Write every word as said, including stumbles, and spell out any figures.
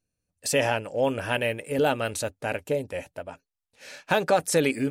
Sehän on hänen elämänsä tärkein tehtävä. Hän katseli